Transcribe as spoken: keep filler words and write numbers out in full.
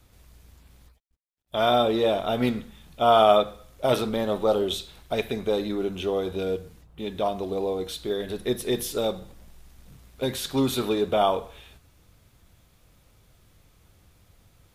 Oh yeah, I mean, uh, as a man of letters, I think that you would enjoy the you know, Don DeLillo experience. It, it's it's uh, exclusively about